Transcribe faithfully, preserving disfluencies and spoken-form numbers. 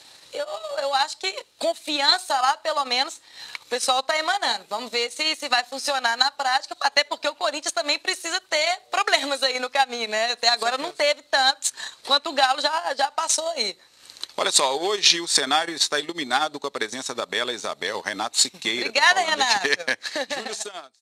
Eu, eu acho que confiança lá, pelo menos, o pessoal está emanando. Vamos ver se, se vai funcionar na prática, até porque o Corinthians também precisa ter problemas aí no caminho, né? Até agora não teve tantos quanto o Galo já, já passou aí. Olha só, hoje o cenário está iluminado com a presença da bela Isabel, Renato Siqueira. Obrigada, tá Renato. Júlio Santos.